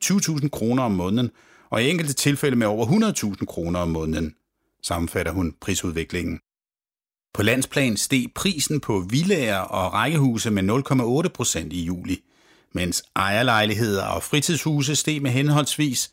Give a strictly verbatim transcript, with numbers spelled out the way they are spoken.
tyve tusind kroner om måneden, og i enkelte tilfælde med over hundrede tusind kroner om måneden, sammenfatter hun prisudviklingen. På landsplan steg prisen på villaer og rækkehuse med nul komma otte procent i juli, mens ejerlejligheder og fritidshuse steg med henholdsvis